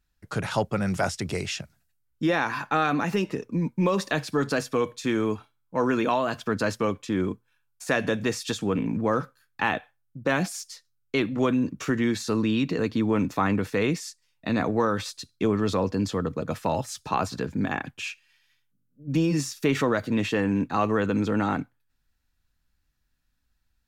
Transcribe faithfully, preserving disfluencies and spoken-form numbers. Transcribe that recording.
could help an investigation? Yeah, um, I think most experts I spoke to, or really all experts I spoke to, said that this just wouldn't work. At best, it wouldn't produce a lead, like you wouldn't find a face. And at worst, it would result in sort of like a false positive match. These facial recognition algorithms are not